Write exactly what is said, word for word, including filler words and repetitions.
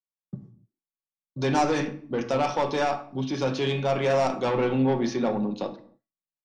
Dena den, bertara joatea guztiz atsegingarria da gaur egungo bizilagunontzat.